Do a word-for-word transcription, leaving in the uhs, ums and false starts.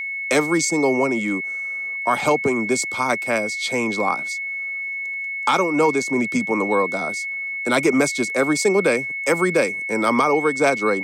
Every single one of you are helping this podcast change lives. I don't know this many people in the world, guys. And I get messages every single day, every day. And I'm not over exaggerating.